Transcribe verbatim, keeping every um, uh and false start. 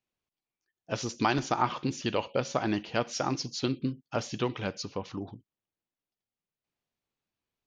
Es ist meines Erachtens jedoch besser, eine Kerze anzuzünden, als die Dunkelheit zu verfluchen.